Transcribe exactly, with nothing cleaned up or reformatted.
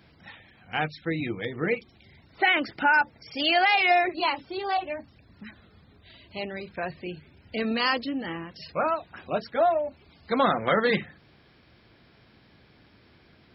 That's for you, Avery. Thanks, Pop. See you later. Yeah, see you later. Henry Fussy. Imagine that. Well, let's go. Come on, Lurvy.